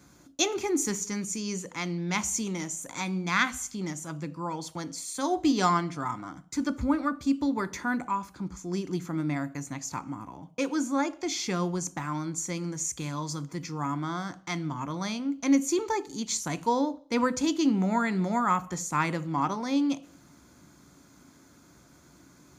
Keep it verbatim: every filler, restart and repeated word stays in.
inconsistencies and messiness and nastiness of the girls went so beyond drama to the point where people were turned off completely from America's Next Top Model. It was like the show was balancing the scales of the drama and modeling, and it seemed like each cycle they were taking more and more off the side of modeling